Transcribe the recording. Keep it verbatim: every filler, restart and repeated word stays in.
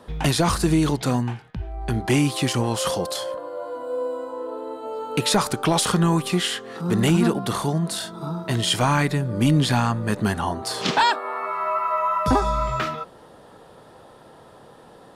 en zag de wereld dan een beetje zoals God. Ik zag de klasgenootjes beneden op de grond en zwaaide minzaam met mijn hand.